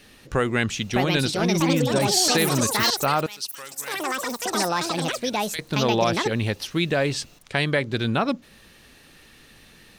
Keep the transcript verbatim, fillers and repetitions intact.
program she joined, program and it's only really day seven that she started this program. In her life, she only had three days. In her life, she only had three days. Came back, did another